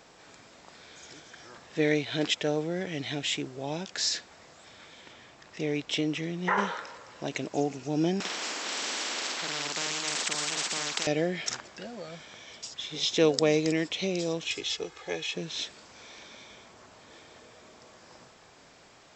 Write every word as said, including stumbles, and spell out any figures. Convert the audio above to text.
Very hunched over, and how she walks. Very gingerly, like an old woman. Better. She's still wagging her tail. She's so precious.